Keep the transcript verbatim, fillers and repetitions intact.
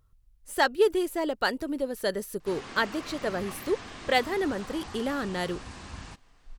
సభ్యదేశాల పంతొమ్మిదవ సదస్సుకు అధ్యక్షత వహిస్తూ ప్రధాన మంత్రి ఇలా అన్నారు.